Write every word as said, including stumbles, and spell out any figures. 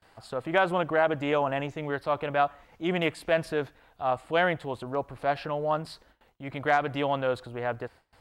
So if you guys want to grab a deal on anything we were talking about, even the expensive uh, flaring tools, the real professional ones, you can grab a deal on those because we have different